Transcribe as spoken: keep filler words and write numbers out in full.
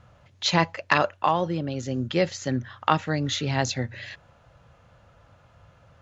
check out all the amazing gifts and offerings she has. Her